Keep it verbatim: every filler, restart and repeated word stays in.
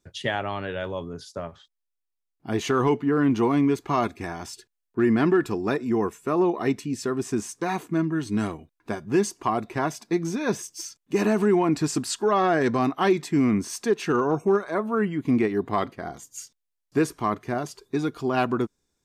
chat on it. I love this stuff. I sure hope you're enjoying this podcast. Remember to let your fellow I T services staff members know that this podcast exists. Get everyone to subscribe on iTunes, Stitcher, or wherever you can get your podcasts. This podcast is a collaborative